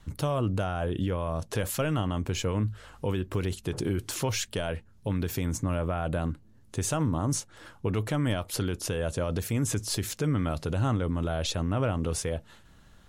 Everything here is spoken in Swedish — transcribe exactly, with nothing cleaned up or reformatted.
där jag träffar en annan person och vi på riktigt utforskar om det finns några värden tillsammans. Och då kan man ju absolut säga att ja, det finns ett syfte med mötet. Det handlar om att lära känna varandra och se